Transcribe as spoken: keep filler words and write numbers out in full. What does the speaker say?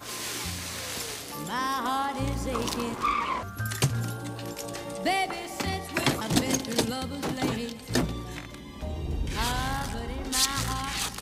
My heart is aching. Baby, since we've been through Lover's Lane.